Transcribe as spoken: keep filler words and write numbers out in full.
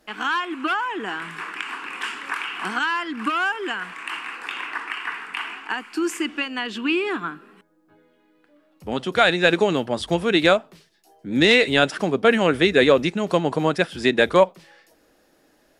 Ras-le-bol, ras-le-bol à tous ces peines à jouir. Bon, en tout cas, Anne Hidalgo, on en pense qu'on veut, les gars. Mais il y a un truc qu'on ne peut pas lui enlever. D'ailleurs, dites-nous comme en commentaire si vous êtes d'accord.